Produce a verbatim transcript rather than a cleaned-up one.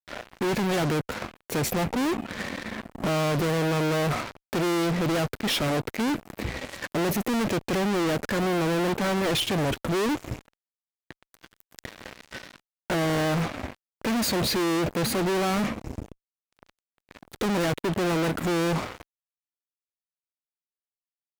írjadok cesnaku, gdje imam tri riadky šalotky. A medzi týmito tromi riadkami mám momentálne ešte mrkvu. Takže som si posadila v tom riadku podľa mrkvu